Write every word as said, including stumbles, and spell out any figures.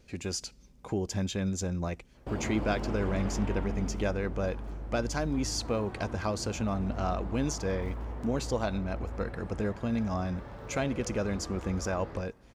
to just cool tensions and like retreat back to their ranks and get everything together. But by the time we spoke at the house session on uh, Wednesday, Moore still hadn't met with Burger, but they were planning on trying to get together and smooth things out. But